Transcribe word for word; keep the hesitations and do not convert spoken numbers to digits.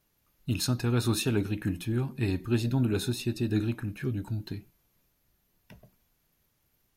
Il s'intéresse aussi à l'agriculture et est président de la Société d'agriculture du comté.